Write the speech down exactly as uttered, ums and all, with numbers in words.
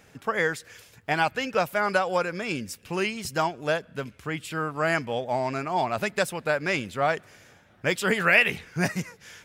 prayers, and I think I found out what it means. Please don't let the preacher ramble on and on. I think that's what that means, right? Make sure he's ready.